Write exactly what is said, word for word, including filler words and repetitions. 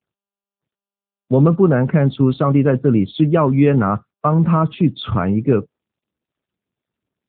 我们不难看出，上帝在这里是要约拿帮他去传一个